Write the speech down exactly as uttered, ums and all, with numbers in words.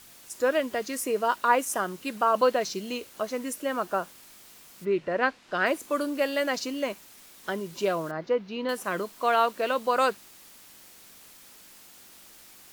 रेस्टॉरंटाची सेवा आयज सामकी बाबत आशिल्ली अशें दिसलें म्हाका. वेटराक कांयच पडून गेल्लें नाशिल्लें आनी जेवणाचे जिनस हाडूंक कळाव केलो बरोच.